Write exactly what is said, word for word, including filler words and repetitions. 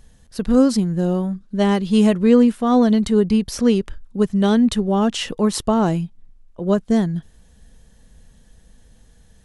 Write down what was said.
Supposing, though, that he had really fallen into a deep sleep, with none to watch or spy, what then?